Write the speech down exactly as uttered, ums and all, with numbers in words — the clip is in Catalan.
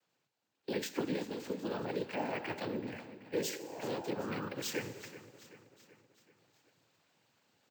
L'estudi del futbol americà a Catalunya és relativament recent.